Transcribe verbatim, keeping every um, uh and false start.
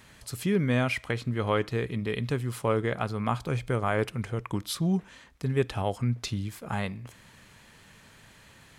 Zu viel mehr sprechen wir heute in der Interviewfolge, also macht euch bereit und hört gut zu, denn wir tauchen tief ein.